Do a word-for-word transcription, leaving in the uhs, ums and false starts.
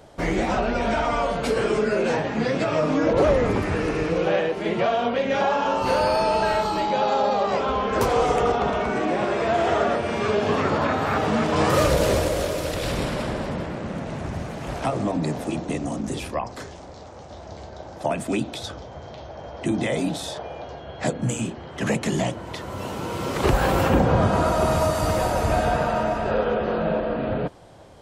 How long have we been on this rock? Five weeks? Two days? Help me to recollect.